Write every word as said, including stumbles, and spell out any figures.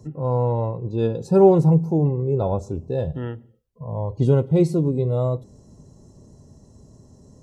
어, 이제 새로운 상품이 나왔을 때, 음. 어, 기존의 페이스북이나